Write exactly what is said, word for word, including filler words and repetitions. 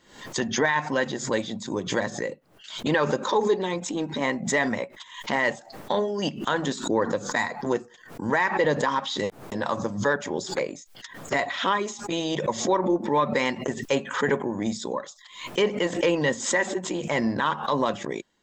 to draft legislation to address it. You know, the COVID nineteen pandemic has only underscored the fact, with rapid adoption of the virtual space, that high-speed, affordable broadband is a critical resource. It is a necessity and not a luxury.